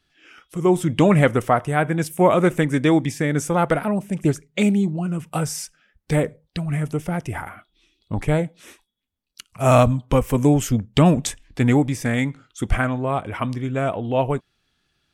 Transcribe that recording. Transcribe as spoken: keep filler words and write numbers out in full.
For those who don't have the Fatiha, then it's four other things that they will be saying in Salah, but I don't think there's any one of us that don't have the Fatiha, okay? Um, but for those who don't, then they will be saying, Subhanallah, Alhamdulillah, Allahu Akbar.